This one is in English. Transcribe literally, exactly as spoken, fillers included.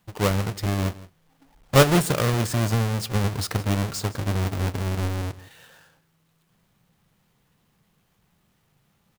gravity, or at least the early seasons when it was convenient, so convenient.